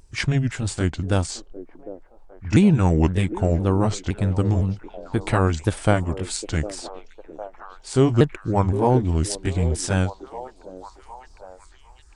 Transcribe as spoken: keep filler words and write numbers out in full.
which may be translated thus: do you know what they call the rustic in the moon, who carries the faggot of sticks? So that one, vulgarly speaking, said,